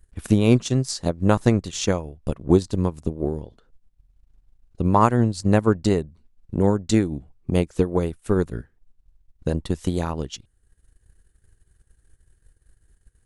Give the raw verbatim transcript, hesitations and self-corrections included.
if the ancients have nothing to show but wisdom of the world, the moderns never did, nor do, make their way further than to theology.